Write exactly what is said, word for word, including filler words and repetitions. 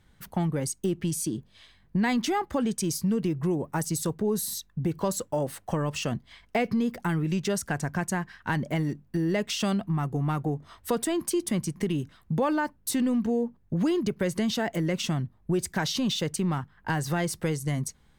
Congress, A P C. Nigerian politics no dey grow as e suppose because of corruption, ethnic and religious katakata, and election mago-mago. For twenty twenty-three, Bola Tinubu win the presidential election with Kashim Shettima as vice president.